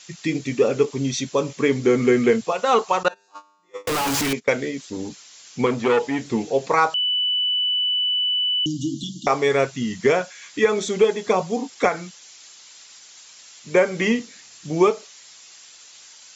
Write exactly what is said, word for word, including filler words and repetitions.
tidak ada penyisipan frame dan lain-lain. Padahal pada dia menampilkan itu, menjawab itu, operator tunjukin kamera tiga yang sudah dikaburkan dan dibuat